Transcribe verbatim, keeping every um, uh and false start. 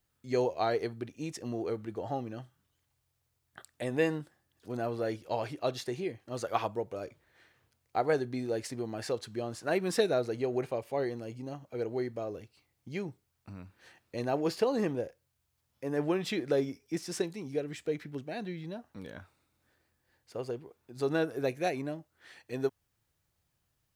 yo, all right, everybody eats and we'll everybody go home, you know. And then when I was like, oh, he, I'll just stay here. I was like, oh, bro, but like, I'd rather be like sleeping with myself, to be honest. And I even said that. I was like, yo, what if I fart and like, you know, I gotta worry about like you. Mm-hmm. And I was telling him that. And then wouldn't you like? It's the same thing. You gotta respect people's boundaries, you know. Yeah. So I was like, bro, so then like that, you know, and the